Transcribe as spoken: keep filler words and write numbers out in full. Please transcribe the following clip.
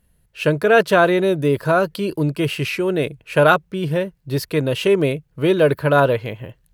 शंकराचार्य ने देखा कि उनके शिष्यों ने शराब पी है जिसके नशे में वे लड़खड़ा रहे हैं।